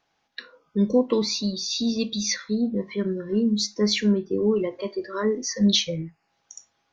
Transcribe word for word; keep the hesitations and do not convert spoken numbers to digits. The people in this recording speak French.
On compte aussi six épiceries, une infirmerie, une station météo et la cathédrale Saint-Michel.